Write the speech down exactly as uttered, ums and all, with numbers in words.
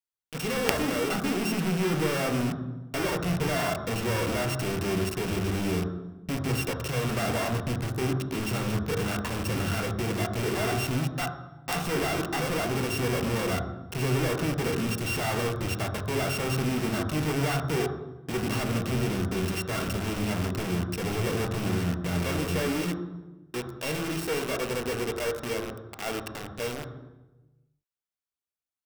Do you know what, though? I think this is the year where um, a lot of people are as well last year doing this for the end of the year. People stop caring about what other people think in terms of putting out content and how they feel about political issues. I, I feel like I feel like we're going to see a lot more of that. Because there's a lot of people that used to shy away from stuff. I feel like social media now, people who I thought wouldn't have an opinion on things are starting to really have an opinion. So there's a lot more opinion down there. Let me tell you, if anybody says that they're going to get rid of L T M, I would campaign